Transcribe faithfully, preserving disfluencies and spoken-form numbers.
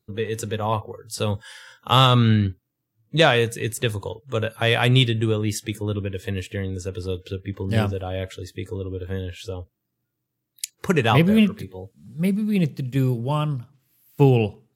a bit, it's a bit awkward. So, um, yeah, it's it's difficult. But I, I needed to at least speak a little bit of Finnish during this episode so people knew yeah. that I actually speak a little bit of Finnish. So put it out maybe there for people. Maybe we need to do one full